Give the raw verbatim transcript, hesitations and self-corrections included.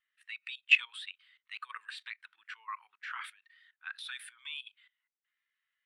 They beat Chelsea. They got a respectable draw at Old Trafford. Uh, so for me,